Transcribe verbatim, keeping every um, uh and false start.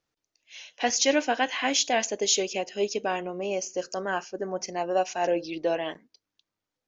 پس چرا فقط هشت درصد شرکت‌هایی که برنامه استخدام افراد متنوع و فراگیر دارند